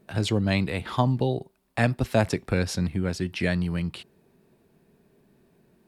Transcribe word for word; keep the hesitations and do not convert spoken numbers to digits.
has remained a humble, empathetic person who has a genuine